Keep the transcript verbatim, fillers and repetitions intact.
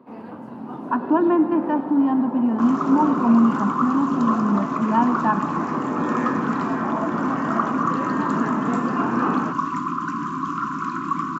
Actualmente está estudiando periodismo y comunicaciones en la Universidad de Tartu.